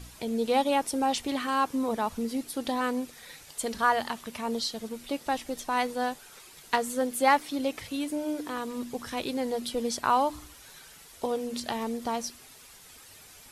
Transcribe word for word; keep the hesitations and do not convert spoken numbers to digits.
in Nigeria zum Beispiel haben oder auch im Südsudan, die Zentralafrikanische Republik beispielsweise. Also es sind sehr viele Krisen, ähm, Ukraine natürlich auch. Und ähm, da ist